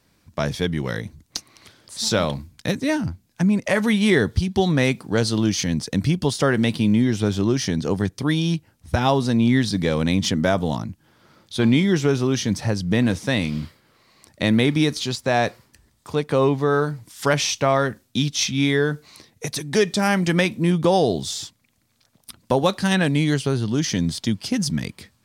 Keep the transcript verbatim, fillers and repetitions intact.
by February. So, it, yeah. I mean, every year people make resolutions, and people started making New Year's resolutions over three thousand years ago in ancient Babylon. So New Year's resolutions has been a thing, and maybe it's just that click over, fresh start each year. It's a good time to make new goals. But what kind of New Year's resolutions do kids make?